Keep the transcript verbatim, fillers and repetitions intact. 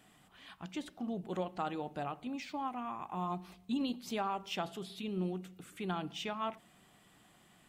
Acest club Rotary Opera Timișoara a inițiat și a susținut financiar